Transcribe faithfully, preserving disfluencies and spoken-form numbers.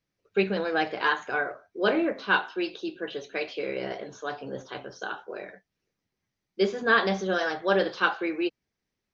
frequently like to ask are, what are your top three key purchase criteria in selecting this type of software? This is not necessarily like, what are the top three reasons